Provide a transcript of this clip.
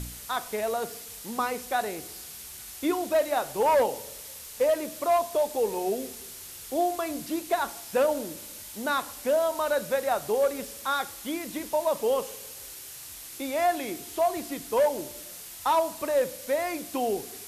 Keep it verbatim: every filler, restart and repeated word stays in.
aquelas mais carentes. E o vereador, ele protocolou uma indicação na Câmara de Vereadores aqui de Povo Afonso. E ele solicitou ao prefeito